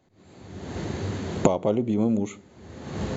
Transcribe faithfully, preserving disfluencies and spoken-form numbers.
папа любимый муж